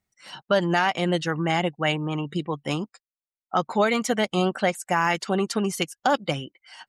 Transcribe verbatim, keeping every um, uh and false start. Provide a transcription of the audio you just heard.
but not in the dramatic way many people think. According to the N C L E X Guide twenty twenty-six update,